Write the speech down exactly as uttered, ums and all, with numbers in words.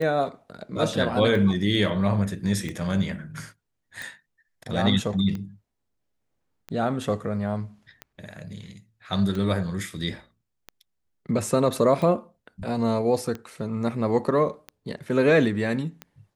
هي لا ماشيه معانا كده. البايرن دي عمرها ما تتنسي. تمانية. يا تمانية عم شكرا. اتنين. يا عم شكرا يا عم. يعني الحمد لله الواحد ملوش فضيحة. بس انا بصراحه انا واثق في ان احنا بكره يعني في الغالب يعني